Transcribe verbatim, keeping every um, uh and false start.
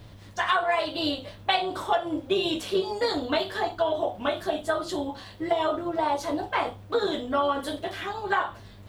จะอะไรดีเป็นคนดีที่หนึ่งไม่เคยโกหกไม่เคยเจ้าชู้แล้วดูแลฉันตั้งแต่ตื่นนอนจนกระทั่งหลับ